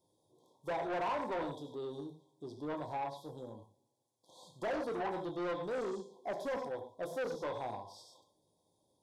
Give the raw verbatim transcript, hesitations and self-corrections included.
that what I'm going to do is build a house for him. David wanted to build me a temple, a physical house.